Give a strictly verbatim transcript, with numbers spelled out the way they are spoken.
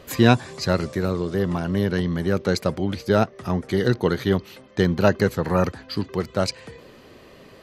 Se ha retirado de manera inmediata esta publicidad, aunque el colegio tendrá que cerrar sus puertas